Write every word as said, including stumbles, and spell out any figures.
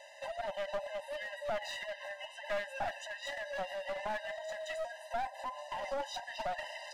Stać się, muzyka jest tak ciężka, że normalnie muszę cisnąć start, bo się myślę.